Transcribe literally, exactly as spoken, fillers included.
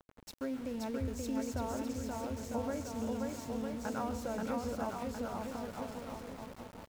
sprinkling a little sea salt over its leaves, and also a drizzle of